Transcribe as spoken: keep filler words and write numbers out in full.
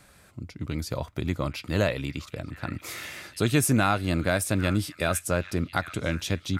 und übrigens ja auch billiger und schneller erledigt werden kann. Solche Szenarien geistern ja nicht erst seit dem aktuellen Chat G